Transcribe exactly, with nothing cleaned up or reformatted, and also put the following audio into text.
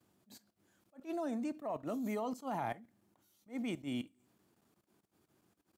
But you know, in the problem we also had maybe the